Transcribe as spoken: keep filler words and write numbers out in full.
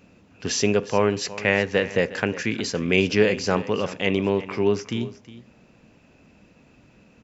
Do Singaporeans care that their country is a major example of animal cruelty?